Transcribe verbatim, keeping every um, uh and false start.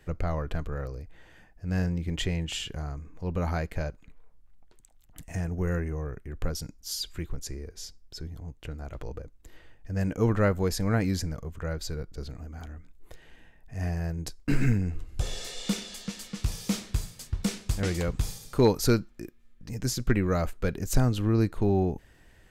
the power temporarily. And then you can change um, a little bit of high cut and where your, your presence frequency is. So we'll turn that up a little bit. And then overdrive voicing, we're not using the overdrive, so that doesn't really matter. And there we go. Cool. So this is pretty rough, but it sounds really cool.